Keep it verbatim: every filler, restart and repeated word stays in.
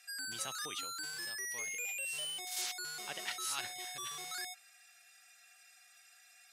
ミサっぽいでしょ。ミサっぽい。あ、で、あ